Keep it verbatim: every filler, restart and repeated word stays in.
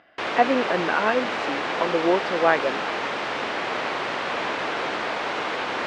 having an aisle seat on the water wagon.